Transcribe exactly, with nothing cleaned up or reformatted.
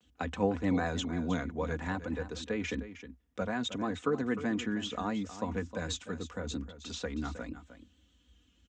I told him as we went what had happened at the station, but as to my further adventures, I thought it best for the present to say nothing.